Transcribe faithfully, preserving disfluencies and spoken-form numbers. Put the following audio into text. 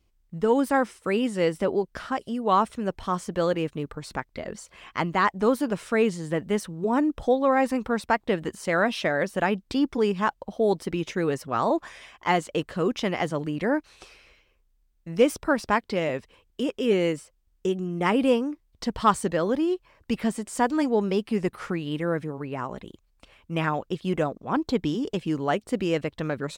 those are phrases that will cut you off from the possibility of new perspectives. And that those are the phrases that this one polarizing perspective that Sarah shares, that I deeply ha- hold to be true as well as a coach and as a leader. This perspective, it is igniting to possibility because it suddenly will make you the creator of your reality. Now, if you don't want to be, if you like to be a victim of your